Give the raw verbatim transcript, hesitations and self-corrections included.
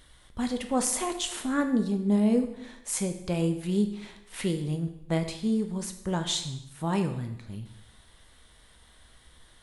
"But it was such fun, you know," said Davy, feeling that he was blushing violently.